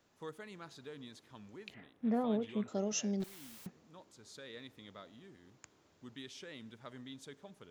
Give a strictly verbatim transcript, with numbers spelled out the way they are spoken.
Да, очень хорошими.